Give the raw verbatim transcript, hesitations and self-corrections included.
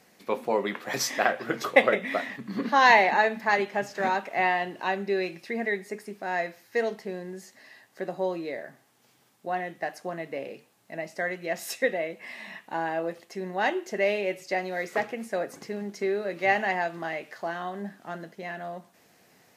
before we press that record button. Hi, I'm Patty Kusterock, and I'm doing three hundred sixty-five fiddle tunes for the whole year. One, that's one a day. And I started yesterday uh, with tune one. Today it's January second, so it's tune two. Again, I have my clown on the piano.